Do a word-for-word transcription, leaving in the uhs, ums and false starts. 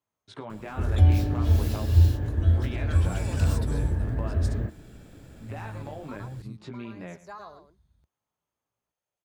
going down, and that game probably helped re-energize it a little bit. But that moment, to me, Nick,